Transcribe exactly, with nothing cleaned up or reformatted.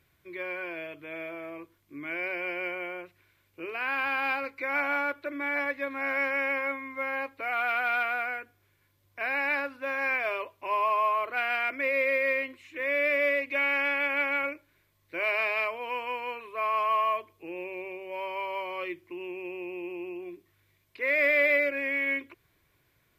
Gedel mes, lelket megy nem vetett, ezzel a reménységgel te hozzad, ó ajtunk. Kérünk,